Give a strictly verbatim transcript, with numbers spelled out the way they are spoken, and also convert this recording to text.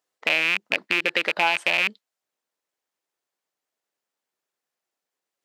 thing, like be the bigger person.